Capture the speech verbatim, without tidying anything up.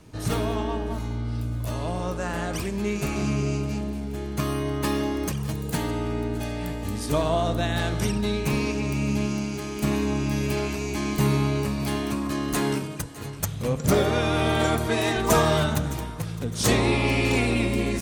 All that we need is all that we need. A perfect one, a Jesus.